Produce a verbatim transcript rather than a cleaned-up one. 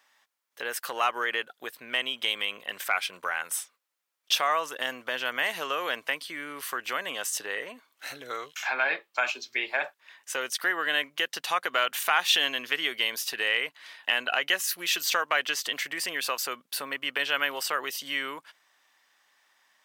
that has collaborated with many gaming and fashion brands. Charles and Benjamin, hello, and thank you for joining us today. Hello. Hello, pleasure to be here. So it's great. We're going to get to talk about fashion and video games today. And I guess we should start by just introducing yourself. So, so maybe, Benjamin, we'll start with you.